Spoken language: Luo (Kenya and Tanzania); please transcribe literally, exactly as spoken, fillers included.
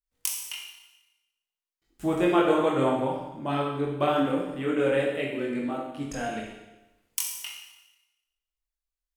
Puothe madongo dongo mag bando yudore e gwenge mag Kitale.